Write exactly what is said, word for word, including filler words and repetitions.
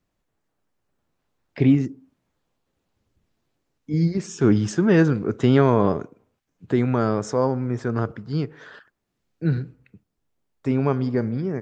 Crise. Isso, isso mesmo. Eu tenho, tenho uma, só mencionando rapidinho, uhum. Tem uma amiga minha